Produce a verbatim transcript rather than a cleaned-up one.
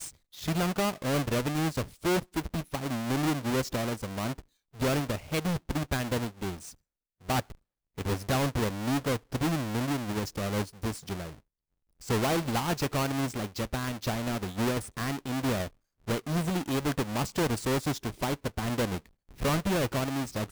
Sri Lanka earned revenues of four hundred fifty-five million U S dollars a month during the heady pre-pandemic days, but it was down to a meager three million U S dollars this July. So while large economies like Japan, China, the U S and India were easily able to muster resources to fight the pandemic, frontier economies like